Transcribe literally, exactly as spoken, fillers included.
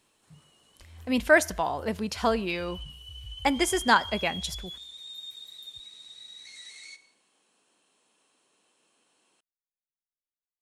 I mean, first of all, if we tell you, and this is not, again, just